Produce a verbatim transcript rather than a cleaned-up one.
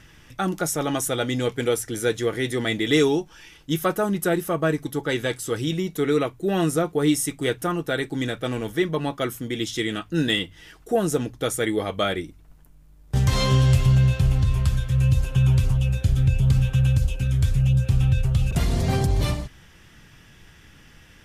Amka salama salamini wapendwa wasikilizaji wa Radio Maendeleo. Ifuatayo ni taarifa habari kutoka idhaa ya Kiswahili, toleo la kwanza kwa hii siku ya tano tarehe kumi na tano Novemba mwaka elfu mbili ishirini na nne. Kwanza muktasari wa habari.